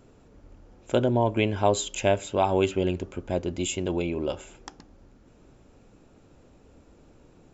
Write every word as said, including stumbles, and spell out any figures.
Furthermore, greenhouse chefs are always willing to prepare the dish in the way you love.